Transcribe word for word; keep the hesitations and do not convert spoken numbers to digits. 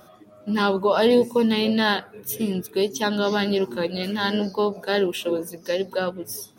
Ntabwo ari uko nari natsinzwe cyangwa banyirukanye, nta nubwo bwari ubushobozi bwari bwabuze.